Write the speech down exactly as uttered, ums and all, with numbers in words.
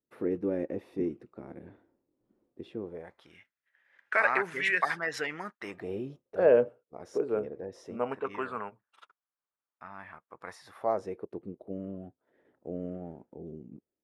Fredo é, é feito, cara. Deixa eu ver aqui. Cara, ah, eu vi parmesão e manteiga. Eita. É, pois é. Não é muita coisa, não. Ai, rapaz, eu preciso fazer, que eu tô com, com um, um